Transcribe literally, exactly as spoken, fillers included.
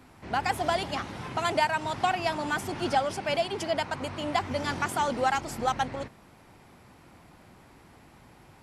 Bahkan sebaliknya, pengendara motor yang memasuki jalur sepeda ini juga dapat ditindak dengan pasal dua ratus delapan puluh